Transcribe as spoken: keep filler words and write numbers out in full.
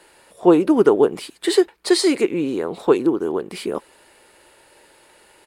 回路的问题，就是这是一个语言回路的问题哦。